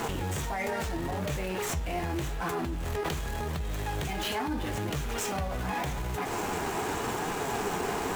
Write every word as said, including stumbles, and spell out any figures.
inspires and motivates and um, and challenges me. So I, I